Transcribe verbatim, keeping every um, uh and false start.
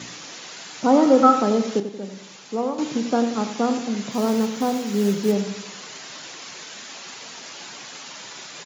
Paya Lebar Fire Station, Lorong Pisang Asam and Peranakan Museum.